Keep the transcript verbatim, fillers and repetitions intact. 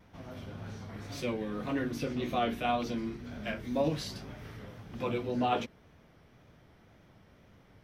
So we're one hundred seventy-five thousand at most, but it will modulate.